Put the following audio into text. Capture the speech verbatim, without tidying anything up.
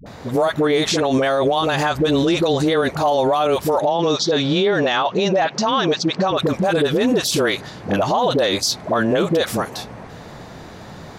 Recreational marijuana have been legal here in Colorado for almost a year now. In that time, it's become a competitive industry, and the holidays are no different.